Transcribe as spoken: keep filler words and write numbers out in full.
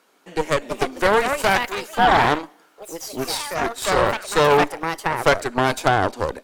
head-to-head with a very factory farm, which, which uh, so affected my childhood.